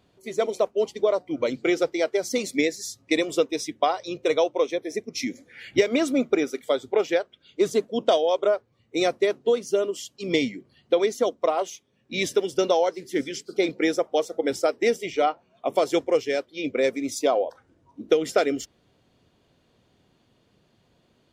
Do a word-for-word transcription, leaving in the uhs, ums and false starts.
Fizemos na Ponte de Guaratuba. A empresa tem até seis meses, queremos antecipar e entregar o projeto executivo. E a mesma empresa que faz o projeto executa a obra em até dois anos e meio. Então esse é o prazo e estamos dando a ordem de serviço para que a empresa possa começar desde já a fazer o projeto e em breve iniciar a obra. Então estaremos...